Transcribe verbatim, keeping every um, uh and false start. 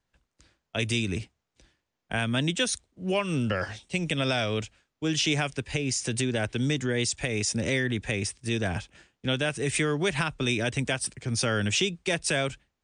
ideally. Um, and you just wonder, thinking aloud, will she have the pace to do that, the mid-race pace and the early pace to do that? You know, that if you're with Happily, I think that's the concern. If she gets out